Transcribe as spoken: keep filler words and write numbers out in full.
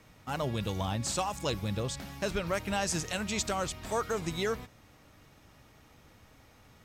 Final window line, Softlight Windows, has been recognized as Energy Star's Partner of the Year